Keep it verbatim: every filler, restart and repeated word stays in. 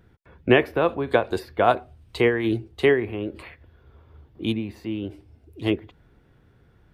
Next up, we've got the Scott Terry Terry Hank E D C handkerchief.